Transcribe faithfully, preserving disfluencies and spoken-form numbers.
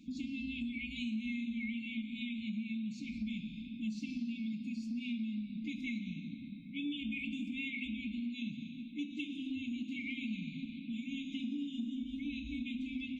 جميع وصحبه وسلم تسليما كثيرا. أما بعد فيا عباد الله اتقوا الله تعالى وراقبوه مراقبة من